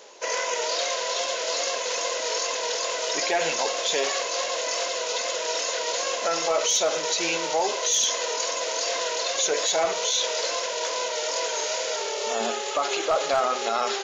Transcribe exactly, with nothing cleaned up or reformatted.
Again up to around about seventeen volts, six amps. Uh, back it back down now.